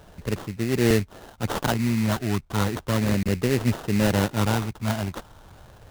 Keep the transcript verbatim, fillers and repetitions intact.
процедуры отстранения от исполнения должности мэра Разик на Александра.